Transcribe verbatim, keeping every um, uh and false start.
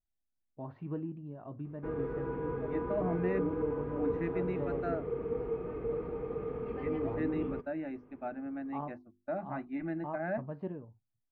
Possible ही नहीं है। अभी मैंने रिसेंटली ये मैंने तो देखा कि हमें दो लोगों ने मुझे भी नहीं जॉब पता। छोड़ी है। ये मुझे नहीं भाई पता या इसके बारे में मैं नहीं कह आप सकता। हाँ, आप ये मैंने आप कहा है। समझ रहे हो?